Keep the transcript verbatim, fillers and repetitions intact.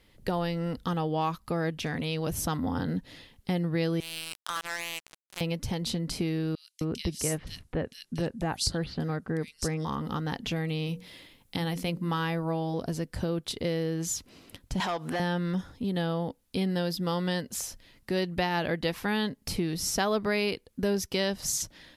going on a walk or a journey with someone and really honoring, paying attention to the gift that that, that person or group bring along on that journey. And I think my role as a coach is to help them, you know, in those moments, good, bad, or different, to celebrate those gifts,